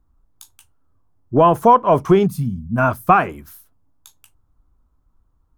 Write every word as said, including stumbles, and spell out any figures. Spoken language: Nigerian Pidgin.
One fourth of twenty na five.